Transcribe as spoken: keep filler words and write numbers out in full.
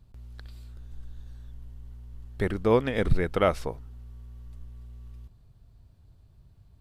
Perdone el retraso.